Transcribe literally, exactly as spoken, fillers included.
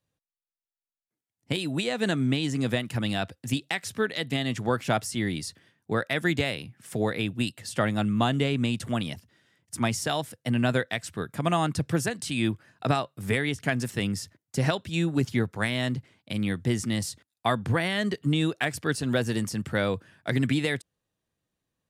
Hey, we have an amazing event coming up, the Expert Advantage Workshop Series, where every day for a week, starting on Monday, May twentieth, it's myself and another expert coming on to present to you about various kinds of things to help you with your brand and your business. Our brand new experts and residents in Pro are going to be there